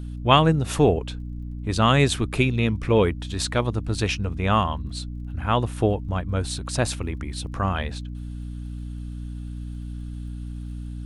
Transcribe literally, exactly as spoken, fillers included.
While in the fort, his eyes were keenly employed to discover the position of the arms and how the fort might most successfully be surprised.